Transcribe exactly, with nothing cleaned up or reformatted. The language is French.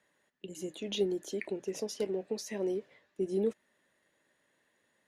Les études génétiques ont essentiellement concerné des dinoflagellata.